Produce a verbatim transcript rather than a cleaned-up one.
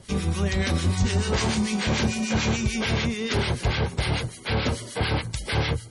Clear to me.